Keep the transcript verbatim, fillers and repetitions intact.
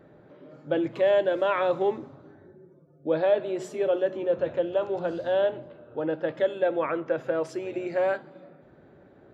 بل كان معهم. وهذه السيرة التي نتكلمها الآن ونتكلم عن تفاصيلها